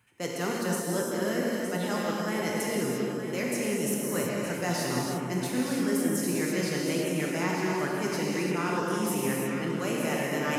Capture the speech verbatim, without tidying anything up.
that don't just look good, but help the planet too. Their team is quick, professional, and truly listens to your vision, making your bathroom or kitchen remodel easier and way better than I